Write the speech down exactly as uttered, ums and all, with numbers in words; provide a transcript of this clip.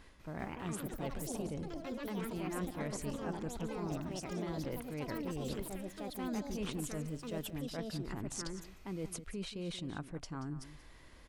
For as the play proceeded, and the inaccuracy of the performers demanded greater aid, the patience of his judgment recompensed, and its appreciation of her talent.